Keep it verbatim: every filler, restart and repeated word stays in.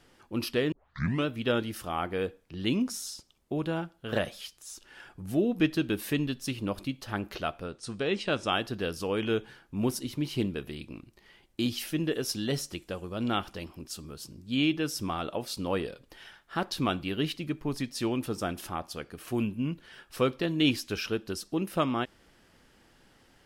und stellen immer wieder die Frage, links oder rechts? Wo bitte befindet sich noch die Tankklappe? Zu welcher Seite der Säule muss ich mich hinbewegen? Ich finde es lästig, darüber nachdenken zu müssen. Jedes Mal aufs Neue. Hat man die richtige Position für sein Fahrzeug gefunden, folgt der nächste Schritt des unvermeidlichen